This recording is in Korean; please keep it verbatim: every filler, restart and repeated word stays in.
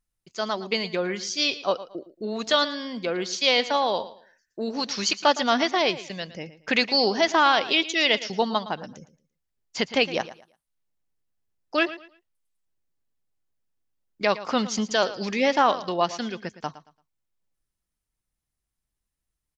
있잖아, 우리는 열 시, 어, 오- 오전 열 시에서 오후 두 시까지만 회사에 있으면 돼. 그리고 회사 일주일에 두 번만 가면 돼. 재택이야. 꿀? 야, 그럼 진짜 우리 회사 너 왔으면 좋겠다.